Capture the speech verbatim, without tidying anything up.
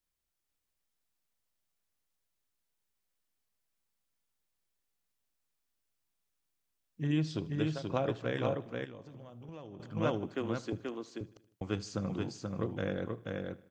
Isso, deixar Isso, claro para deixa ele, ó, claro para ele, ó, você não anula a outra, não é porque você conversando, conversando, é, é,